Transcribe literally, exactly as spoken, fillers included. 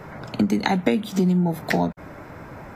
And then I beg you in the name of God,